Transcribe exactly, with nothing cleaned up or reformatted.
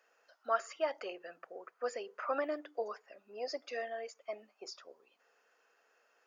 Marcia Davenport was a prominent author, music journalist and historian.